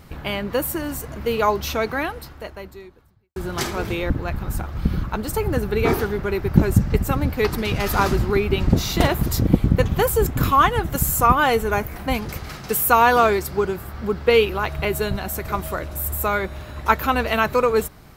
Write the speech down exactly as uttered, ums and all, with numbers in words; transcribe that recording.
And this is the old showground that they do bits and pieces in, like over there, all that kind of stuff. I'm just taking this video for everybody because it something occurred to me as I was reading Shift that this is kind of the size that I think the silos would have would be, like as in a circumference. So I kind of, and I thought it was